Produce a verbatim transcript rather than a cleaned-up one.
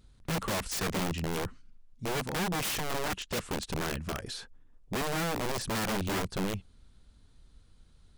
Bancroft said the engineer, "You have always shown much deference to my advice. Will you, in this matter, yield to me?"